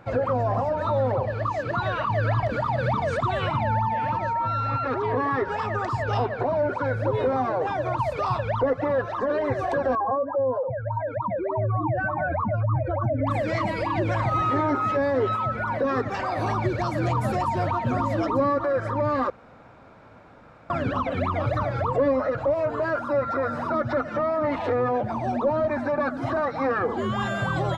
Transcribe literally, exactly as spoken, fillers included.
这个往后坐。Opposes the crowd. That gives grace to the humble. You say that love is love. Well, if our message is such a fairy tale, why does it upset you?